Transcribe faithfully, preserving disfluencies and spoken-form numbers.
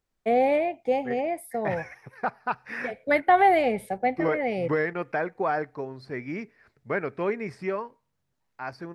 ¿Eh? ¿Qué es eso? Ya, cuéntame de eso, cuéntame Bue- de eso. Bueno, tal cual conseguí. Bueno, todo inició hace